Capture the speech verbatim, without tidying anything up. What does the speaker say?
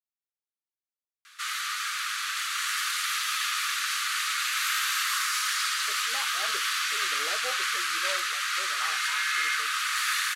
It's not on the same level because, you know, like, there's a lot of action and breaking.